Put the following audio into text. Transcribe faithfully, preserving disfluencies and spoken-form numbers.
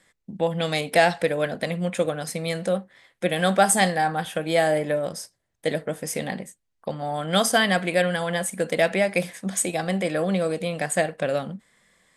vos no medicás, pero bueno, tenés mucho conocimiento, pero no pasa en la mayoría de los, de los profesionales. Como no saben aplicar una buena psicoterapia, que es básicamente lo único que tienen que hacer, perdón.